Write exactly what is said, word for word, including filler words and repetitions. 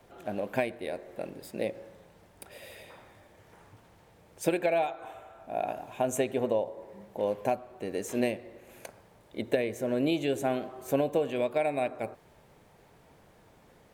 あの書いてあったんですね。それから半世紀ほどこう経ってですね、一体そのにじゅうさん、その当時分からなかった